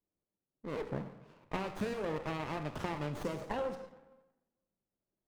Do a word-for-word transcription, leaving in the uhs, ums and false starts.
Uh, Taylor uh, on the comment says, I was